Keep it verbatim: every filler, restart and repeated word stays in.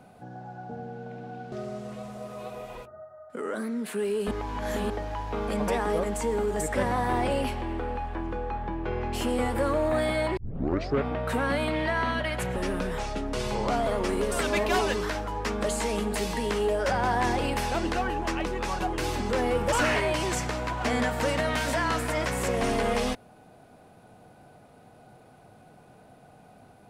Run free and dive into the sky. Hear the wind crying out its fear. Why are we so ashamed to be alive? Break the chains and our freedom's ours to take.